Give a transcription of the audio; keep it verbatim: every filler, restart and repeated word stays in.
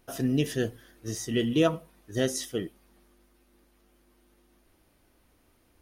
Ɣef nnif d tlelli d asfel.